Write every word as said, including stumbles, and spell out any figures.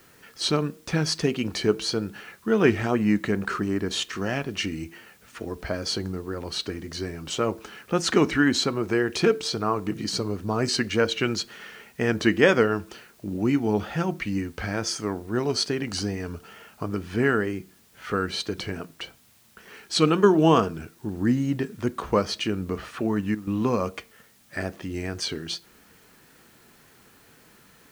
some test-taking tips, and really how you can create a strategy for passing the real estate exam. So let's go through some of their tips, and I'll give you some of my suggestions, and together we will help you pass the real estate exam on the very first attempt. So number one, read the question before you look at the answers.